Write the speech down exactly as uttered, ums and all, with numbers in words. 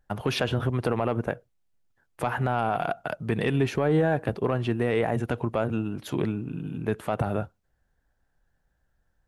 هنخش عشان خدمة العملاء بتاعي. فاحنا بنقل شوية، كانت اورنج اللي هي ايه عايزة تاكل بقى السوق اللي اتفتح ده.